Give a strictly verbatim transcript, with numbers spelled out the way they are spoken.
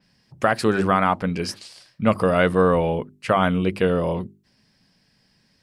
Brax will just run up and just knock her over or try and lick her or